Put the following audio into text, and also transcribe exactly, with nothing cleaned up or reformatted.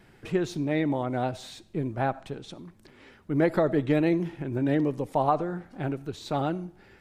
His name on us in baptism. We make our beginning in the name of the Father, and of the Son,